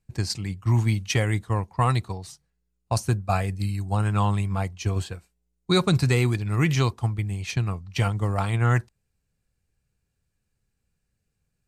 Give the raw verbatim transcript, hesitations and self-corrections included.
relentlessly groovy Jericho Chronicles, hosted by the one and only Mike Joseph. We open today with an original combination of Django Reinhardt